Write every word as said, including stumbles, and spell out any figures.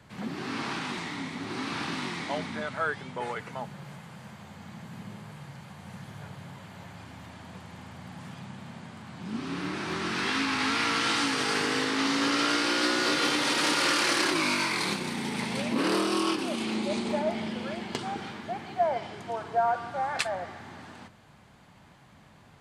Hometown Hurricane boy, come on.